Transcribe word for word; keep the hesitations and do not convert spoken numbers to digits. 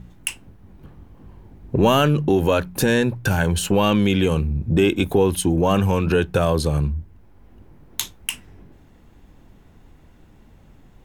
one over ten times one million dey equal to one hundred thousand.